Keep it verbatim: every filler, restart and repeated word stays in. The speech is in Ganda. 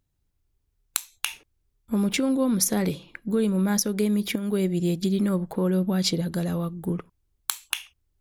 Omucungwa omusale guli mu maaso g'emicungwa ebiri egirina obukoola obwa kiragala waggulu.